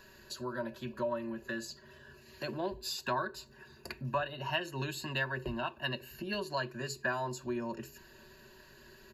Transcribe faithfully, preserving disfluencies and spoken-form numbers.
So we're going to keep going with this. It won't start, but it has loosened everything up, and it feels like this balance wheel, it